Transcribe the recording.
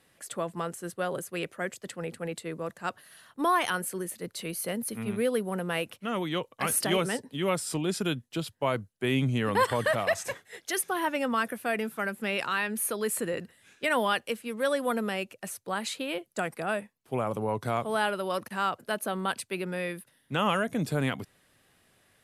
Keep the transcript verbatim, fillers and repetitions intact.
next twelve months as well as we approach the twenty twenty-two World Cup. My unsolicited two cents, if mm. you really want to make no, well, you're, a I, statement. You are, you are solicited just by being here on the podcast. Just by having a microphone in front of me, I am solicited. You know what? If you really want to make a splash here, don't go. Pull out of the World Cup. Pull out of the World Cup. That's a much bigger move. No, I reckon turning up with